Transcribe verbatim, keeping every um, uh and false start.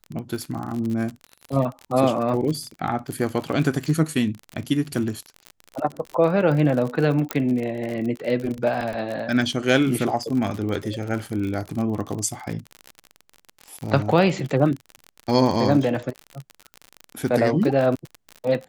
لو تسمع عن اه مستشفى اه اه طاووس، قعدت فيها فترة. انت تكليفك فين؟ اكيد اتكلفت. انا في القاهرة هنا، لو كده ممكن آه، نتقابل بقى انا شغال في نشوف. العاصمة دلوقتي، شغال في الاعتماد والرقابة الصحية. ف طب كويس، انت جنب اه انت اه جنبي انا في، في فلو التجمع. كده ممكن نتقابل.